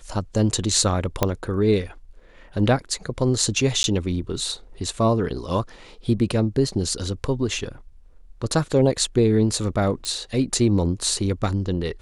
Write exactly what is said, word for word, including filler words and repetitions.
had then to decide upon a career, and acting upon the suggestion of Ebers, his father-in-law, he began business as a publisher. But after an experience of about eighteen months, he abandoned it,